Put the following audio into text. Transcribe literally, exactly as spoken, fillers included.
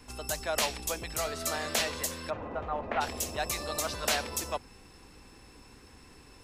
Стада коров в твоей крови в майонезе, как будто на устах. Я кинг, он ваш рэп, типа